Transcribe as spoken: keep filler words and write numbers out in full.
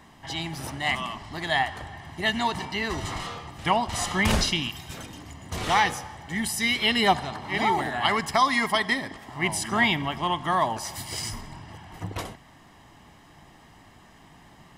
James's neck. Uh. Look at that. He doesn't know what to do. Don't screen cheat. Guys, do you see any of them anywhere? No. I would tell you if I did. We'd oh, scream no. like little girls.